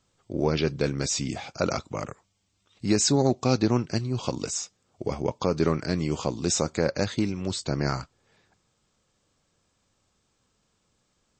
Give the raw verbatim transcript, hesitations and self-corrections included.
وجد المسيح الأكبر. يسوع قادر أن يخلص، وهو قادر أن يخلصك أخي المستمع.